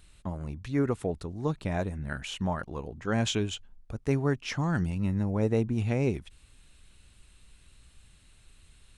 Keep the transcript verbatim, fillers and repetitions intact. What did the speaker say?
only beautiful to look at in their smart little dresses, but they were charming in the way they behaved.